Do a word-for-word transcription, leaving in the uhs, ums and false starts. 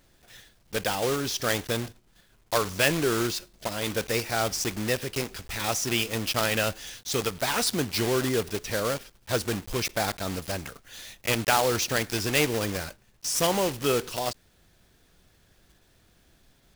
The dollar is strengthened. Our vendors find that they have significant capacity in China, so the vast majority of the tariff has been pushed back on the vendor, and dollar strength is enabling that. Some of the cost